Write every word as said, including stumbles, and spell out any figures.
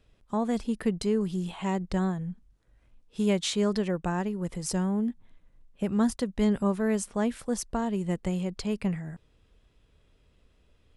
All that he could do he had done. He had shielded her body with his own. It must have been over his lifeless body that they had taken her.